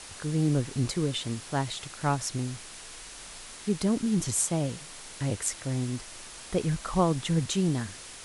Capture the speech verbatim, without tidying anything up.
A gleam of intuition flashed across me. "You don't mean to say," I exclaimed, "that you're called Georgina?"